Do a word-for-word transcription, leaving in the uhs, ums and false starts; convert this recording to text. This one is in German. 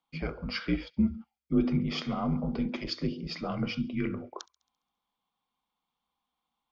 Bücher und Schriften über den Islam und den christlich-islamischen Dialog.